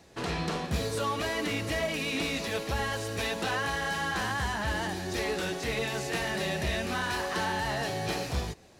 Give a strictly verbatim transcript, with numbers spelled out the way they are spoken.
So many days you passed me by, till the tears standing in my eyes.